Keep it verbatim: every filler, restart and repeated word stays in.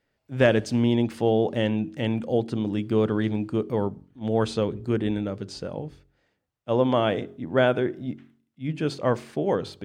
that it's meaningful and and ultimately good, or even good, or more so good in and of itself. Elamai, rather, you, you just are forced